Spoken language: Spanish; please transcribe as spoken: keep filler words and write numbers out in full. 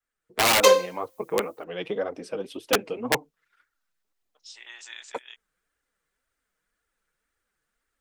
y demás, porque bueno, también hay que garantizar el sustento, ¿no? Sí, sí, sí.